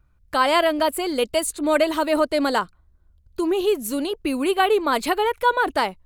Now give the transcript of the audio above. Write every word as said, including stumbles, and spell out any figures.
काळ्या रंगाचे latest model हवे होते मला. तुम्ही ही जुनी पिवळी गाडी माझ्या गळ्यात का मारताय?